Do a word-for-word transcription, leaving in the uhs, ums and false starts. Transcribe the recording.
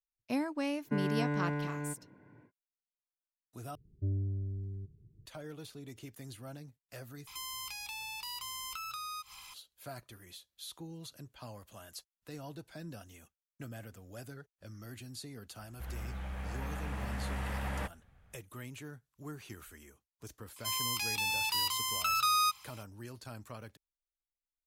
Airwave Media Podcast. Without tirelessly to keep things running, every factories, schools, and power plants, they all depend on you. No matter the weather, emergency, or time of day, you're the ones who get it done. At Grainger, we're here for you with professional-grade industrial supplies. Count on real-time product